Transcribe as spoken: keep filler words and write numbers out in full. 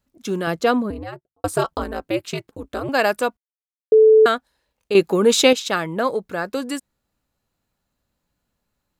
जूनाच्या म्हयन्यांत असो अनपेक्षीत उटंगराचो एकुणशे श्याण्णव उपरांतूच दिस